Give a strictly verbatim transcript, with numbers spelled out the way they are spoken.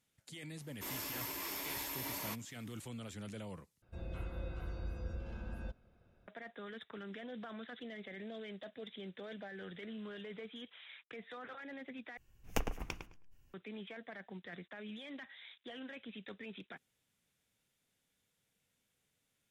¿Quiénes beneficia esto que está anunciando el Fondo Nacional del Ahorro? Para todos los colombianos vamos a financiar el noventa por ciento del valor del inmueble, es decir, que solo van a necesitar el cuota inicial para comprar esta vivienda y hay un requisito principal.